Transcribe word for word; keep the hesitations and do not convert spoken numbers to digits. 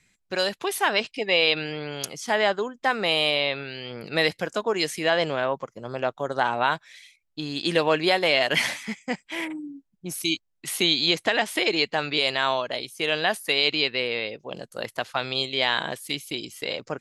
Pero después sabés que de, mm, ya de adulta me, mm, me despertó curiosidad de nuevo porque no me lo acordaba y, y lo volví a leer. Y sí, sí, y está la serie también ahora. Hicieron la serie de, bueno, toda esta familia, sí, sí, sí,